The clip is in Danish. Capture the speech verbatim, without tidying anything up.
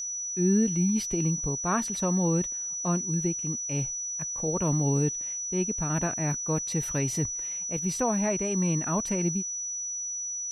øget ligestilling på barselsområdet og en udvikling af akkordområdet. Begge parter er godt tilfredse. At vi står her i dag med en aftale, vi